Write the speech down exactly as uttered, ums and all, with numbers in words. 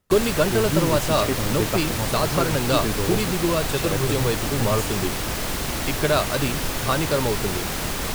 కొన్ని గంటల తర్వాత నొప్పి సాధారణంగా కుడి దిగువ చతుర్భుజం వైపుకు మారుతుంది, ఇక్కడ అది హానికరమవుతుంది.